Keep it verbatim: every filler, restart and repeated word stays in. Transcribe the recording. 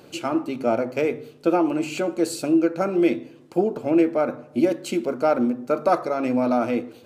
शांति कारक है तथा मनुष्यों के संगठन में फूट होने पर यह अच्छी प्रकार मित्रता कराने वाला है।